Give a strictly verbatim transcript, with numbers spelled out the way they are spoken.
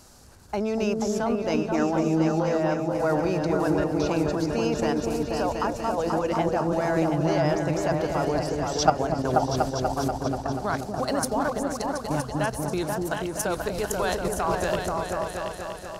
And you need something here when you live where we do in the change of seasons. So I probably would end up wearing this, except if I was shoveling the water. Right. Well, and it's water resistant. That's the beautiful thing. So if it gets wet, it's all good.